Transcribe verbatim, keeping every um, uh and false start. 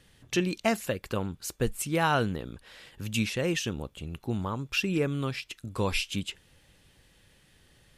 czyli efektom specjalnym. W dzisiejszym odcinku mam przyjemność gościć